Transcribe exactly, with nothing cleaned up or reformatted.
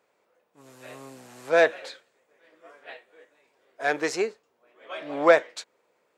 wet. And this is wet.